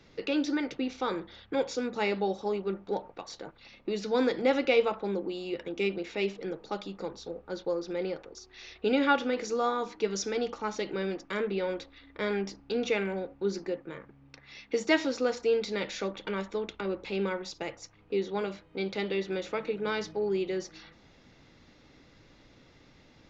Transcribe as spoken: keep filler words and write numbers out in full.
The games are meant to be fun, not some playable Hollywood blockbuster. He was the one that never gave up on the Wii U and gave me faith in the plucky console, as well as many others. He knew how to make us laugh, give us many classic moments and beyond, and, in general, was a good man. His death has left the internet shocked, and I thought I would pay my respects. He was one of Nintendo's most recognizable leaders,